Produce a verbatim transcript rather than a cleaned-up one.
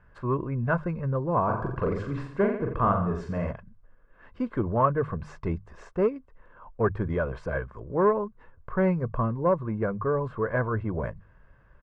Absolutely nothing in the law could place restraint upon this man. He could wander from state to state, or to the other side of the world, preying upon lovely young girls wherever he went.